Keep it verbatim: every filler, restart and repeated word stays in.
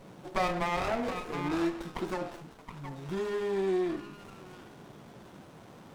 pas mal, mais qui présente des